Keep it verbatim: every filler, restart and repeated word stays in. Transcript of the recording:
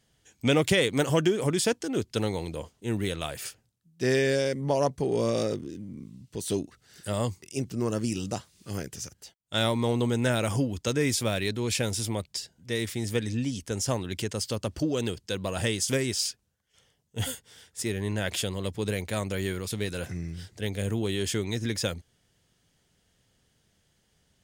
Men okej, okay, men har du, har du sett en utter någon gång då? In real life? Det är bara på, på zoo. Ja. Inte några vilda, har jag inte sett. Ja, men om de är nära hotade i Sverige, då känns det som att det finns väldigt liten sannolikhet att stöta på en utter. Bara hej svejs. Ser den in action, hålla på att dränka andra djur och så vidare. Mm. Dränka en rådjursunge till exempel.